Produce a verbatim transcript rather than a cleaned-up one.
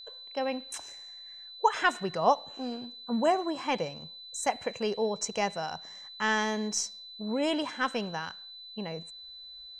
going, what have we got mm. and where are we heading, separately or together? And really having that, you know,